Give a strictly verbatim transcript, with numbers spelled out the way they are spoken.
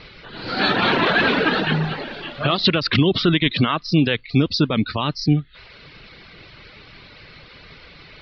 Hörst du das knurpselige Knarzen der Knirpsel beim Quarzen?